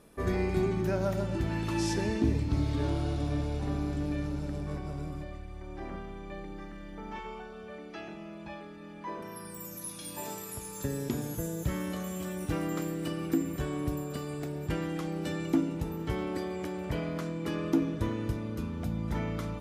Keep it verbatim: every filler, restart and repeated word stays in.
Vida seguirá.